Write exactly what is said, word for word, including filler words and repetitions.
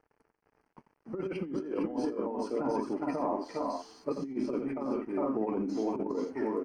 British Museum also holds classical casts, but these are currently all in storage.